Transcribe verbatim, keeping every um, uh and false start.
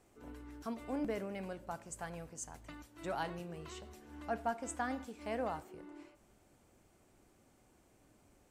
हम उन बैरून मुल्क पाकिस्तानियों के साथ हैं जो आलमी मईशत और पाकिस्तान की खैर व आफियत